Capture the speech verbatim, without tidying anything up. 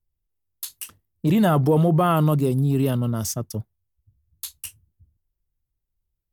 iri na abụọ mụbaa anọ ga-enye iri anọ na asatọ.